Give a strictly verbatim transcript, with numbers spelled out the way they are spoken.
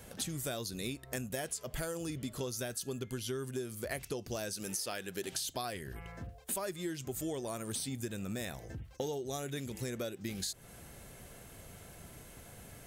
two thousand eight, and that's apparently because that's when the preservative ectoplasm inside of it expired. Five years before Lana received it in the mail. Although Lana didn't complain about it being